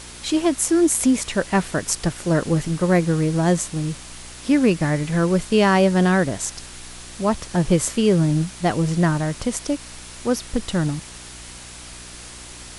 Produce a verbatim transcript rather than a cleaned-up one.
She had soon ceased her efforts to flirt with Gregory Leslie. He regarded her with the eye of an artist. What of his feeling that was not artistic was paternal.